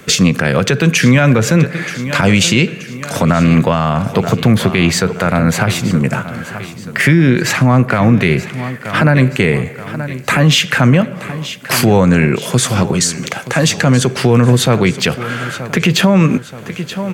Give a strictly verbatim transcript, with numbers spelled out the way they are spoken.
것이니까요. 어쨌든 중요한 것은 다윗이 고난과 또 고통 속에 있었다라는 사실입니다. 그 상황 가운데 하나님께 탄식하며 구원을 호소하고 있습니다. 탄식하면서 구원을 호소하고 있죠. 특히 처음